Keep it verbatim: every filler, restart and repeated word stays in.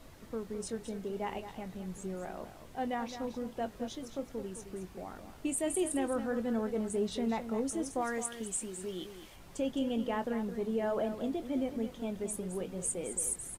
for research and data at Campaign Zero, a national group that pushes for police reform. He says he's never heard of an organization that goes as far as Casey Lee, taking and gathering video and independently canvassing witnesses.